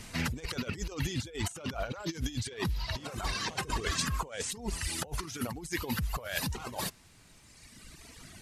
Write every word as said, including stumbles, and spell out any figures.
Nekada video D J, sada radio D J Ivana Patekulić, koja je tu, okružena muzikom koja je tamo.